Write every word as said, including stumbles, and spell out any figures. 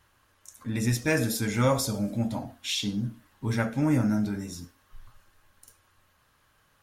Les espèces de ce genre se rencontrent en Chine, au Japon et en Indonésie.